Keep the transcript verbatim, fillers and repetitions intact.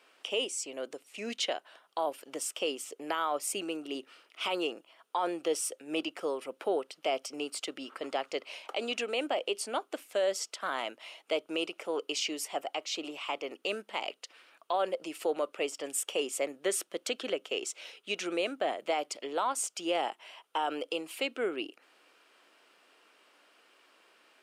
case, you know, the future of this case now seemingly hanging on this medical report that needs to be conducted. And you'd remember, it's not the first time that medical issues have actually had an impact on the former president's case. And this particular case, you'd remember that last year, um, in February,